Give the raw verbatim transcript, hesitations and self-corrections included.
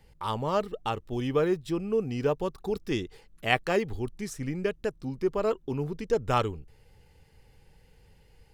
আমার আর পরিবারের জন্য নিরাপদ করতে একাই ভর্তি সিলিণ্ডারটা তুলতে পারার অনুভূতিটা দারুণ।